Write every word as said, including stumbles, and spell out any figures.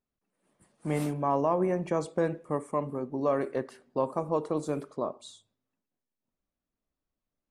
Many Malawian jazz bands perform regularly at local hotels and clubs.